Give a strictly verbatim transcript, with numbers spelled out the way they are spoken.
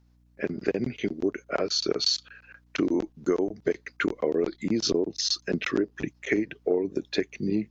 And then he would ask us to go back to our easels and replicate all the techniques